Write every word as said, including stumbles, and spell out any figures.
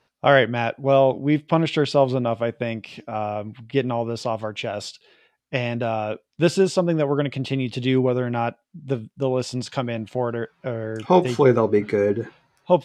All right, Matt. Well, we've punished ourselves enough, I think, uh, getting all this off our chest. And uh, this is something that we're going to continue to do, whether or not the the listens come in for it, or, or hopefully they, they'll be good. Hope